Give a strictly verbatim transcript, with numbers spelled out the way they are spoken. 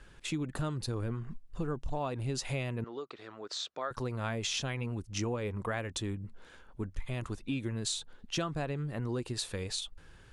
She would come to him, put her paw in his hand and look at him with sparkling eyes shining with joy and gratitude, would pant with eagerness, jump at him and lick his face.